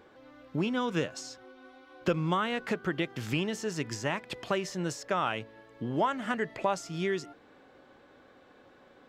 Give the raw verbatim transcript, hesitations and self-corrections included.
We know this. The Maya could predict Venus's exact place in the sky one hundred plus years